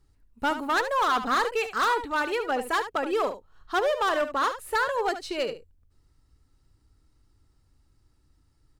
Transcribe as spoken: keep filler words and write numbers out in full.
ભગવાનનો આભાર કે આ અઠવાડિયે વરસાદ પડ્યો. હવે મારો પાક સારો વધશે.